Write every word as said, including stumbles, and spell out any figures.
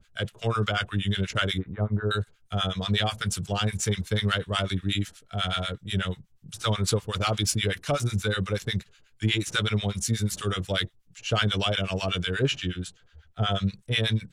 At cornerback, were you going to try to get younger? Um, on the offensive line, same thing, right? Riley Reiff, uh, you know, so on and so forth. Obviously, you had Cousins there, but I think the eight, seven, and one season sort of like shined a light on a lot of their issues. Um, and